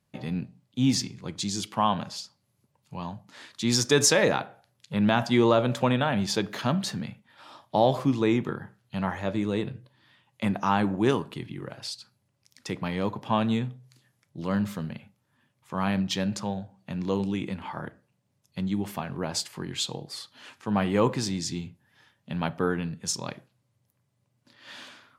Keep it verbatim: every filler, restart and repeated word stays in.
and easy, like Jesus promised. Well, Jesus did say that. In Matthew eleven twenty-nine, he said, "Come to me, all who labor and are heavy laden, and I will give you rest. Take my yoke upon you, learn from me, for I am gentle and lowly in heart, and you will find rest for your souls. For my yoke is easy and my burden is light."